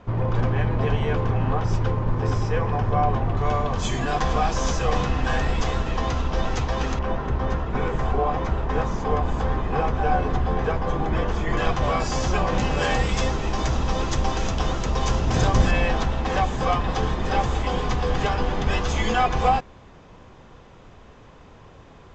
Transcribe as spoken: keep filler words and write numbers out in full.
Même derrière ton masque, tes cernes en parlent encore. Tu n'as pas sommeil. Le froid, la soif, la dalle, t'as tout, mais tu n'as pas sommeil. Ta mère, ta femme, ta fille, ta... mais tu n'as pas